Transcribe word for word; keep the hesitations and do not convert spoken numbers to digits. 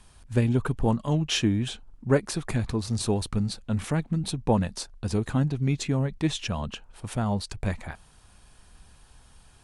They look upon old shoes, wrecks of kettles and saucepans, and fragments of bonnets as a kind of meteoric discharge for fowls to peck at.